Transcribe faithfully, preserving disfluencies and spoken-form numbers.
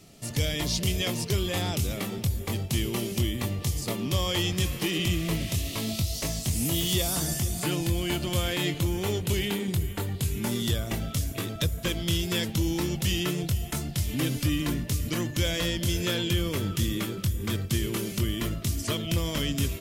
Пугаешь меня взглядом, и ты, увы, со мной не ты. Не я целую твои губы, не я, и это меня губит. Не ты, другая меня любит, не ты, увы, со мной не ты.